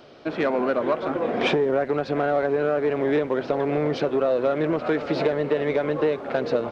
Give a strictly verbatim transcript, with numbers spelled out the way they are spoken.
Sí, a volver al Barça. Sí, la verdad que una semana de vacaciones ahora viene muy bien porque estamos muy saturados. Ahora mismo estoy físicamente y anímicamente cansado.